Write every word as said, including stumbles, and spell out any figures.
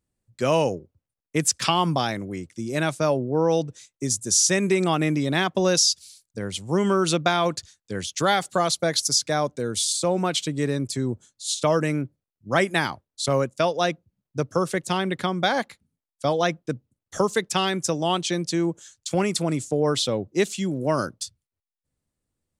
go. It's Combine Week. The N F L world is descending on Indianapolis. There's rumors about, there's draft prospects to scout. There's so much to get into starting right now. So it felt like the perfect time to come back. Felt like the perfect time to launch into twenty twenty-four. So if you weren't